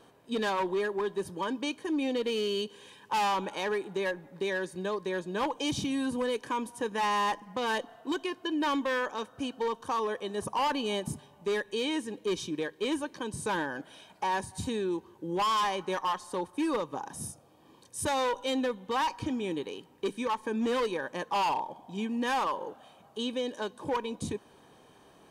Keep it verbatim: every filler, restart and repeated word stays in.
you know, we're we're this one big community. Um, every there there's no there's no issues when it comes to that. But look at the number of people of color in this audience. There is an issue. There is a concern as to why there are so few of us. So in the Black community, if you are familiar at all, you know, even according to